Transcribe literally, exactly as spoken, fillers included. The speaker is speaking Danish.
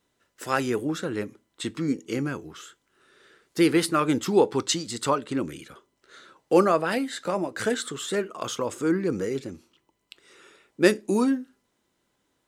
fra Jerusalem til byen Emmaus. Det er vist nok en tur på ti til tolv kilometer. Undervejs kommer Kristus selv og slår følge med dem. Men uden